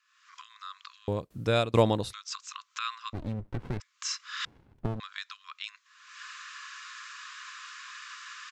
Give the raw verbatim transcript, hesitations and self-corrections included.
Och där drar man då slutsatsen att den hade inte skett om vi då